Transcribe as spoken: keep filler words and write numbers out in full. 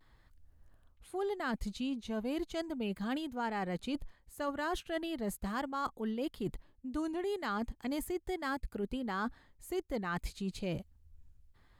ફૂલનાથજી ઝવેરચંદ મેઘાણી દ્વારા રચિત સૌરાષ્ટ્રની રસધારમાં ઉલ્લેખિત ધૂંધળીનાથ અને સિદ્ધનાથ કૃતિના સિદ્ધનાથજી છે.